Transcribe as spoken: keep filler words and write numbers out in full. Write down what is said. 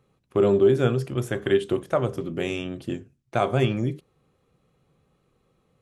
Foram dois anos que você acreditou que estava tudo bem, que estava indo. e que-